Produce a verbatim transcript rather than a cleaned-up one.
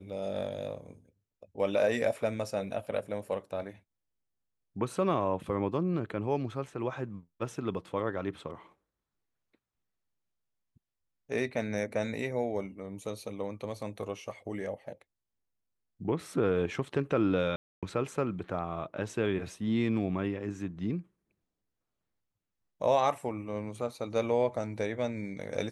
ولا ولا اي افلام مثلا اخر افلام اتفرجت عليها؟ بص انا في رمضان كان هو مسلسل واحد بس اللي بتفرج عليه بصراحة. ايه كان كان ايه هو المسلسل لو انت مثلا ترشحه لي او حاجه؟ بص آه، شفت انت المسلسل بتاع آسر ياسين ومي عز الدين؟ اه عارفه المسلسل ده اللي هو كان تقريبا